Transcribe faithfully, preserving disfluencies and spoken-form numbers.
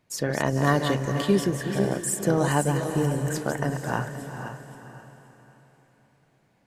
Sir and Magic accuses her of still having feelings for Empath.